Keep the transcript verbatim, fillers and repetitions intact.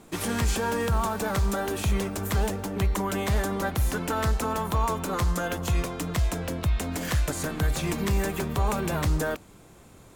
میتونی شبیه آدم بشی، فکر میکنی اینقدر ستاره تو رو واقعا برای چی؟ اصلا نجیب میه که بالم در